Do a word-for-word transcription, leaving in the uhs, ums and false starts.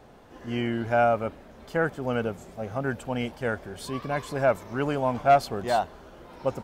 you have a character limit of like one hundred twenty-eight characters, so you can actually have really long passwords. Yeah. But the